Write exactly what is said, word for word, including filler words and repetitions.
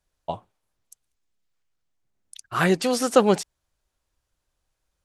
哦，哎呀，就是这么